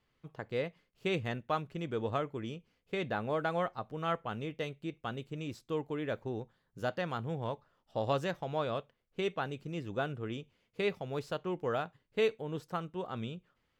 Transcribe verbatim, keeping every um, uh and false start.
থাকে সেই হেণ্ডপাম্পখিনি ব্যৱহাৰ কৰি সেই ডাঙৰ ডাঙৰ আপোনাৰ পানীৰ টেংকিত পানীখিনি ষ্ট'ৰ কৰি ৰাখোঁ যাতে মানুহক সহজে সময়ত সেই পানীখিনি যোগান ধৰি সেই সমস্যাটোৰ পৰা সেই অনুষ্ঠানটো আমি